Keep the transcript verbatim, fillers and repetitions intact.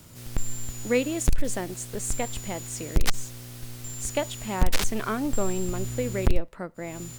Radius presents the Sketchpad series. Sketchpad is an ongoing monthly radio program